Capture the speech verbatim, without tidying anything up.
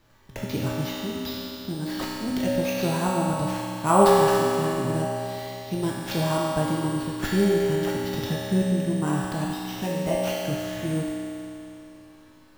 tut die auch nicht gut. Sondern es ist gut, etwas zu haben, wo man das rauslassen kann oder jemanden zu haben, bei dem man so fühlen kann. Das habe ich total fühlen gemacht, da habe ich mich verletzt gefühlt.